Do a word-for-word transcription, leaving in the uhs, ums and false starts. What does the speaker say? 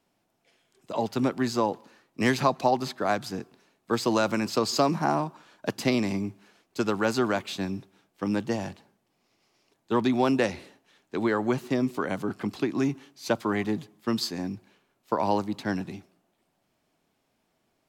The ultimate result. And here's how Paul describes it. Verse eleven, and so somehow attaining to the resurrection from the dead. There will be one day that we are with him forever, completely separated from sin for all of eternity.